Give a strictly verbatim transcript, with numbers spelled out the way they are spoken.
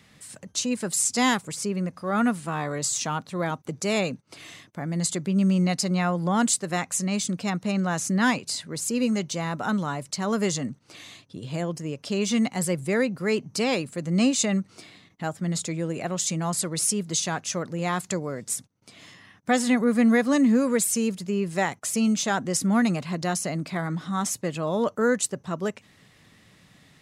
chief of staff receiving the coronavirus shot throughout the day. Prime Minister Benjamin Netanyahu launched the vaccination campaign last night, receiving the jab on live television. He hailed the occasion as a very great day for the nation. Health Minister Yuli Edelstein also received the shot shortly afterwards. President Reuven Rivlin, who received the vaccine shot this morning at Hadassah and Karam Hospital, urged the public